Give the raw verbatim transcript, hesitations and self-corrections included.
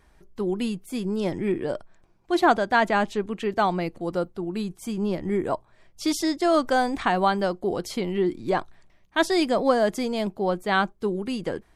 独立纪念日了。不晓得大家知不知道美国的独立纪念日哦，其实就跟台湾的国庆日一样，它是一个为了纪念国家独立的